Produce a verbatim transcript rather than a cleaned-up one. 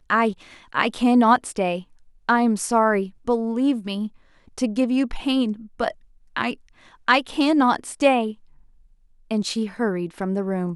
I, I cannot stay. I am sorry, believe me, to give you pain, but I, I cannot stay." And she hurried from the room.